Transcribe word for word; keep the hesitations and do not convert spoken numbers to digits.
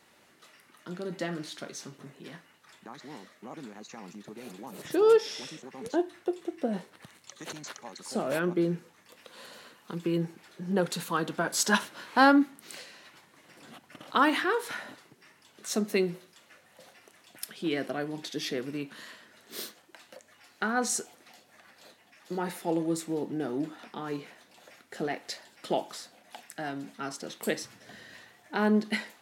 I'm going to demonstrate something here. Dice World, Robin has challenged you to a game one. Shush! Uh, bu bu bu. Sorry, I'm being, I'm being notified about stuff. Um, I have something here that I wanted to share with you. As my followers will know, I collect clocks, um, as does Chris. And